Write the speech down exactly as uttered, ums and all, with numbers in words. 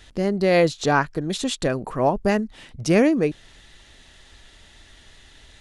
Then there's Jack and Mister Stonecrop and dearie me,